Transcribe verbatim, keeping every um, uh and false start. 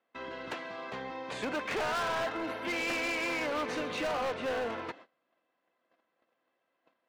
to the cotton fields of Georgia.